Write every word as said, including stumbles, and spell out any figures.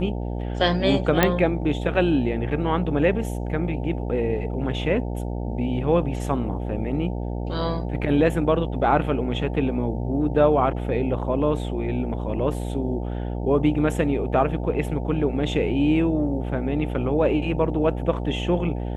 فاهماك وكمان اه. كان بيشتغل يعني غير انه عنده ملابس، كان بيجيب آه، قماشات، بي هو بيصنع، فاهماني؟ اه. فكان لازم برضو تبقى عارفة القماشات اللي موجودة، وعارفة ايه اللي خلص وايه اللي ما خلص، و- وهو بيجي مثلا ي- تعرفي كو- اسم كل قماشة ايه، وفاهماني؟ فاللي هو ايه برضو وقت ضغط الشغل